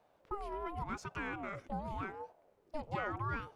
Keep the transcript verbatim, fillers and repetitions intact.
ช่วงอยู่ราชการนะเลี้ยงหยุดยาวด้วย